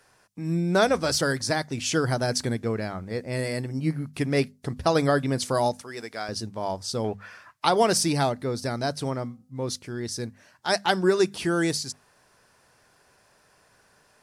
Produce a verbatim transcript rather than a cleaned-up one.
none of us are exactly sure how that's going to go down. And, and, and you can make compelling arguments for all three of the guys involved. So I want to see how it goes down. That's what I'm most curious in. I, I'm really curious to